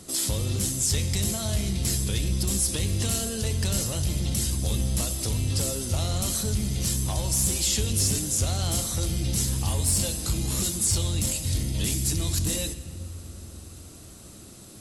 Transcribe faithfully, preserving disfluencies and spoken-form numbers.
vollen Säcken ein, bringt uns Bäcker Leckereien und packt unter Lachen aus die schönsten Sachen. Außer Kuchenzeug bringt noch der